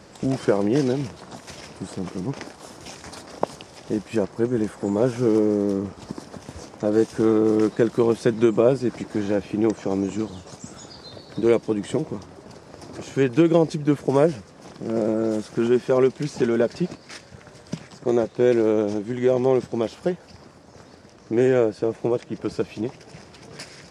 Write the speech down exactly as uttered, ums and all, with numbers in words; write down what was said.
ou fermier même, tout simplement. Et puis après ben, les fromages euh, avec euh, quelques recettes de base et puis que j'ai affiné au fur et à mesure de la production, quoi. Je fais deux grands types de fromage. Euh, ce que je vais faire le plus, c'est le lactique, ce qu'on appelle euh, vulgairement le fromage frais, mais euh, c'est un fromage qui peut s'affiner.